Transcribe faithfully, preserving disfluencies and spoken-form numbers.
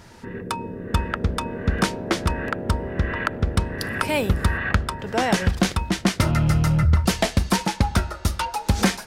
Okej, då börjar vi.